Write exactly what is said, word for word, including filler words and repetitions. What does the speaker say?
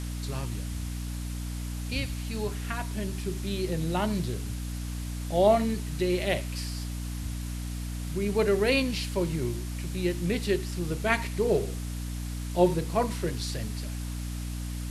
Yugoslavia. If you happen to be in London on day X, we would arrange for you to be admitted through the back door of the conference center